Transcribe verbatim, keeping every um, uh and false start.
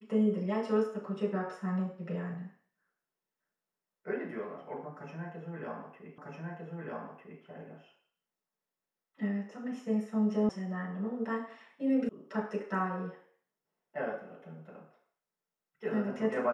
Değildir. Gerçi orası da koca bir hapishane gibi yani. Öyle diyorlar. Oradan kaçan herkes öyle anlatıyor. Kaçan herkes öyle anlatıyor hikayeler. Evet ama işte insanın canı ederdim ama ben yine bir taktik daha iyi. Evet evet evet evet. Bir de zaten Evet ya çok çok yabancı